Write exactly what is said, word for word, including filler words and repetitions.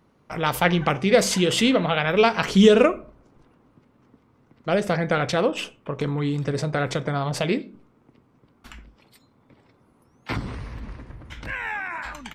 la fucking partida, sí o sí. Vamos a ganarla a hierro. Vale, esta gente agachados, porque es muy interesante agacharte nada más salir.